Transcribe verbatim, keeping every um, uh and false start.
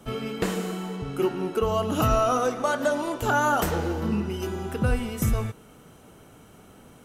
กลุ่มกรอนหายบ้านนังท่าโอนมีนกระไดศพ